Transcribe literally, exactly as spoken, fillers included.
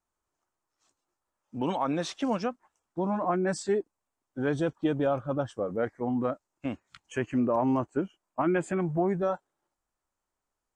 Bunun annesi kim hocam? Bunun annesi Recep diye bir arkadaş var. Belki onu da Hı. çekimde anlatır. Annesinin boyu da